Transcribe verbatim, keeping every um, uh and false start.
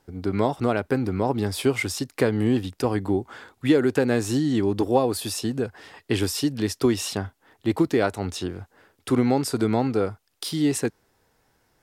de mort, non à la peine de mort bien sûr, je cite Camus et Victor Hugo, oui à l'euthanasie et au droit au suicide, et je cite les stoïciens. L'écoute est attentive. Tout le monde se demande qui est cette